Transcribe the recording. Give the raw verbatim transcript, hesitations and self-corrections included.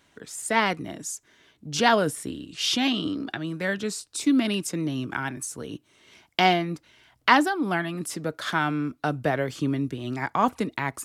sadness, jealousy, shame. I mean, there are just too many to name, honestly. And as I'm learning to become a better human being, I often ask